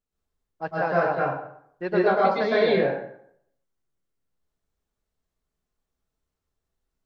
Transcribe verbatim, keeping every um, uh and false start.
अच्छा अच्छा अच्छा, ये तो काफी सही है।